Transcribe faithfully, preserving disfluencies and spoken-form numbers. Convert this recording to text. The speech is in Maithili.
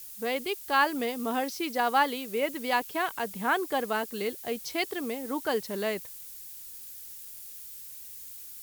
वैदिक कालमे महर्षि जावालि वेद व्याख्या आ ध्यान करबाक लेल एहि क्षेत्रमे रुकल छलथि।